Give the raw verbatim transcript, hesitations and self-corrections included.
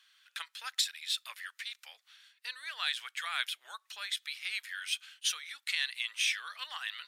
the complexities of your people, and realize what drives workplace behaviors so you can ensure alignment